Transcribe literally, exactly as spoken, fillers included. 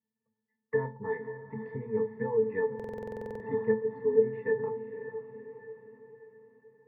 That night, the King of Belgium seek capitulation of